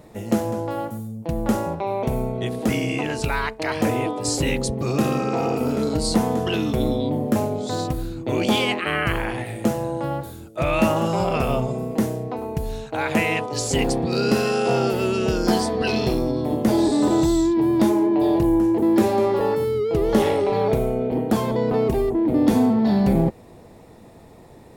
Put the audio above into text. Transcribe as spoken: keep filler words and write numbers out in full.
It feels like I have the sex buzz blues. Oh yeah, oh, I have the sex buzz blues.